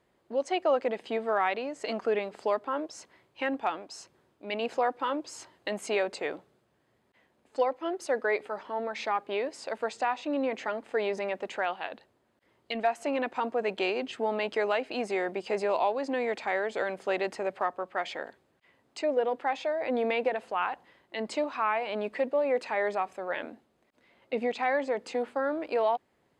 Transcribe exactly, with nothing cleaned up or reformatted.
We'll take a look at a few varieties, including floor pumps, hand pumps, mini floor pumps, and C O two. Floor pumps are great for home or shop use, or for stashing in your trunk for using at the trailhead. Investing in a pump with a gauge will make your life easier because you'll always know your tires are inflated to the proper pressure. Too little pressure and you may get a flat, and too high and you could blow your tires off the rim. If your tires are too firm, you'll